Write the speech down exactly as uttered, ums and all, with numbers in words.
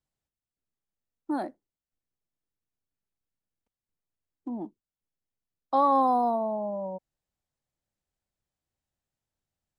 はい。うん。ああ。